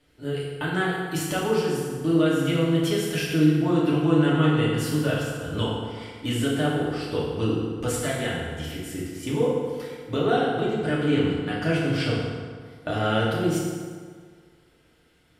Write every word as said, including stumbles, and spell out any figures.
Она из того же было сделано тесто, что и любое другое нормальное государство. Но из-за того, что был постоянный дефицит всего, была, были проблемы на каждом шагу. А, то есть